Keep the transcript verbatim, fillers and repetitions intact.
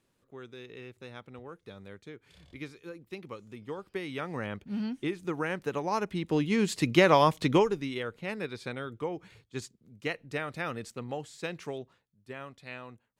where the if they happen to work down there too, because like, think about it, the York Bay Yonge ramp mm-hmm. is the ramp that a lot of people use to get off to go to the Air Canada Centre, go just get downtown. It's the most central downtown